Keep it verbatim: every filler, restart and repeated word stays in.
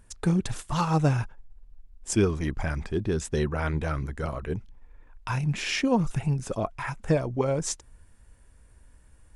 "Go to father," Sylvie panted as they ran down the garden. "I'm sure things are at their worst."